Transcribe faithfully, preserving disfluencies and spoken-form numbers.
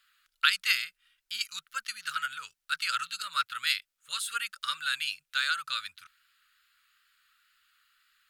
అయితే ఈ ఉత్పత్తి విధానంలో అతి అరుదుగా మాత్రమే ఫాస్ఫరిక్ ఆమ్లాన్ని తయారు కావింతురు.